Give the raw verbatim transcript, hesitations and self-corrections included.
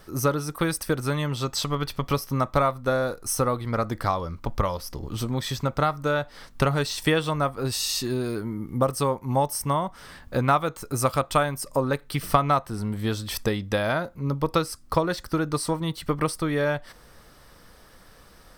Zaryzykuję stwierdzeniem, że trzeba być po prostu naprawdę srogim radykałem, po prostu, że musisz naprawdę trochę świeżo, bardzo mocno, nawet zahaczając o lekki fanatyzm, wierzyć w tę ideę, no bo to jest koleś, który dosłownie ci po prostu je